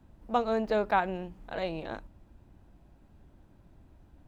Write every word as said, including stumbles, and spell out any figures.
บังเอิญเจอกันอะไรอย่างเงี้ย